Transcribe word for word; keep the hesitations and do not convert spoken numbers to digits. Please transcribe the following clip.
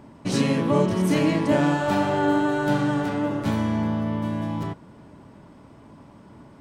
Život chci dát.